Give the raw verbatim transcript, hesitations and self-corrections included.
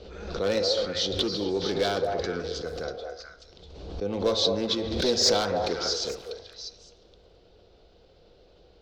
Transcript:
Clarence, antes de tudo, obrigado por ter me resgatado. Eu não gosto nem de pensar no que eu passei.